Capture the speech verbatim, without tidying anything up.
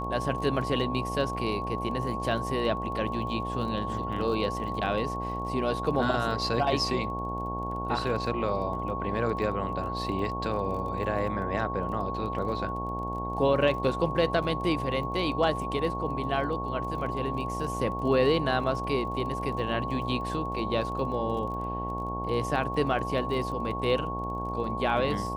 las artes marciales mixtas que, que tienes el chance de aplicar jiu-jitsu en el suelo y hacer llaves, sino es como ah, más ¿sabes que sí? Ah. Eso iba a ser lo, lo primero que te iba a preguntar, si esto era M M A, pero no, esto es otra cosa. Correcto, es completamente diferente. Igual, si quieres combinarlo con artes marciales mixtas, se puede, nada más que tienes que entrenar jiu-jitsu, que ya es como esa arte marcial de someter con llaves